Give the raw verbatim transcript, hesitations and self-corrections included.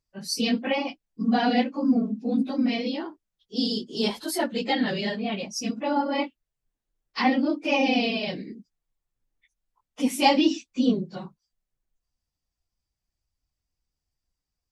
Siempre va a haber como un punto medio y, y esto se aplica en la vida diaria. Siempre va a haber algo que, que sea distinto.